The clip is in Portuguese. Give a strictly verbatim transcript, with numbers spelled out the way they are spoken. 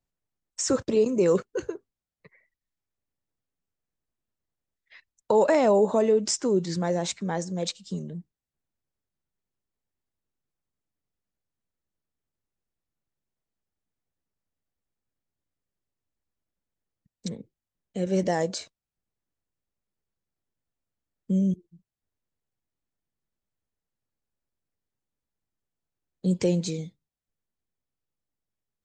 Surpreendeu. Ou é, ou Hollywood Studios, mas acho que mais do Magic Kingdom. É verdade. Hum, entendi.